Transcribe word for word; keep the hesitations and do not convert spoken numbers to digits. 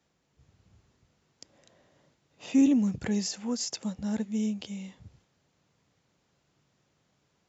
фильмы производства норвегии